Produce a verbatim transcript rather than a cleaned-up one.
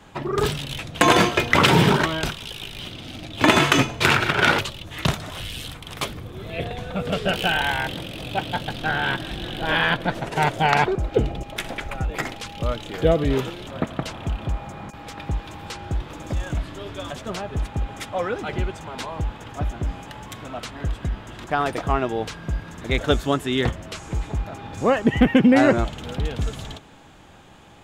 W. I still have it. Oh, really? I gave it to my mom. I think. My parents. Kind of like the carnival. I get clips once a year. What? I don't know.